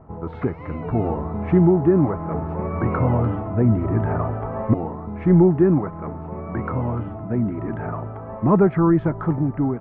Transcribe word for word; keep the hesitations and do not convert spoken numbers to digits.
The sick and poor, she moved in with them because they needed help. More, she moved in with them because they needed help. Mother Teresa couldn't do it